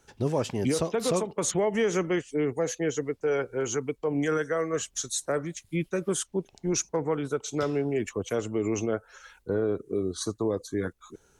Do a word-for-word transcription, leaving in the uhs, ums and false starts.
No właśnie. I od co, tego co... są posłowie, żeby właśnie, żeby, te, żeby tą nielegalność przedstawić i tego skutki już powoli zaczynamy mieć, chociażby różne y, y, sytuacje jak